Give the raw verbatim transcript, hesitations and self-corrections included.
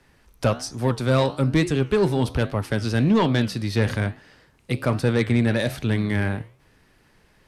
Dat wordt wel een bittere pil voor ons pretparkfans. Er zijn nu al mensen die zeggen... ik kan twee weken niet naar de Efteling... Uh,